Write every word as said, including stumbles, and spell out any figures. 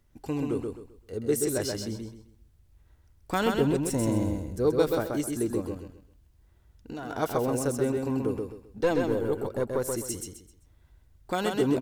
Kumdo, Ebesila Shibi. Kwano de Mutin, the Obefa East Legon. Na Afa once a ben Kumdo, Denver, Roko Airport City. Kwano de